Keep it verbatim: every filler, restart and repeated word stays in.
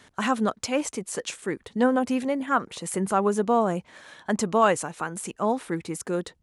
I have not tasted such fruit, no, not even in Hampshire, since I was a boy, and to boys I fancy all fruit is good.